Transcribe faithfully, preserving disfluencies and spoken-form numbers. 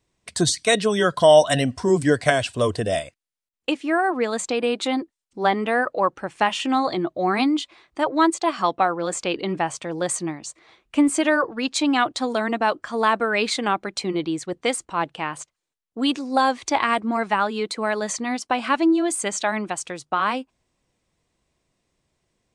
to schedule your call and improve your cash flow today. If you're a real estate agent, lender, or professional in Orange that wants to help our real estate investor listeners, consider reaching out to learn about collaboration opportunities with this podcast. We'd love to add more value to our listeners by having you assist our investors buy,